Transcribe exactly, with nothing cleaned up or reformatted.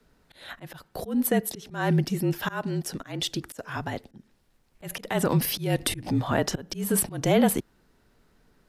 einfach grundsätzlich mal mit diesen Farben zum Einstieg zu arbeiten. Es geht also um vier Typen heute. Dieses Modell, das ich